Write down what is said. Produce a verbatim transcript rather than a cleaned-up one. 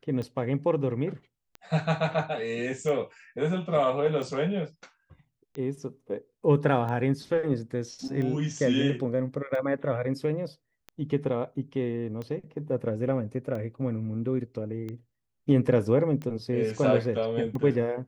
Que nos paguen por dormir. Eso, ese es el trabajo de los sueños. Eso, eh, o trabajar en sueños. Entonces, el, Uy, que alguien le sí. ponga en un programa de trabajar en sueños y que, traba- y que, no sé, que a través de la mente trabaje como en un mundo virtual, eh, mientras duerme. Entonces, cuando se despierte, pues Exactamente. ya